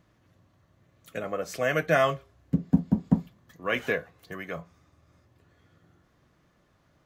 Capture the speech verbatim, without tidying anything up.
And I'm going to slam it down right there. Here we go.